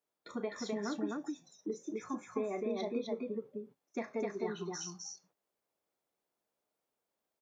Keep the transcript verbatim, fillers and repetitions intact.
Version linguistique, le site français a déjà, déjà développé certaines divergences.